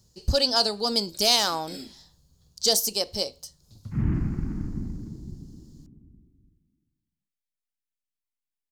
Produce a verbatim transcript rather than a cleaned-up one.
putting other women down just to get picked.